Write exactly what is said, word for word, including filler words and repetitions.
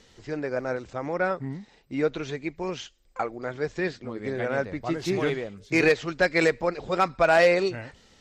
de ganar el Zamora ¿Mm? y otros equipos algunas veces lo que quieren ganar el Pichichi vale, sí, y sí. resulta que le pone, juegan para él. Sí.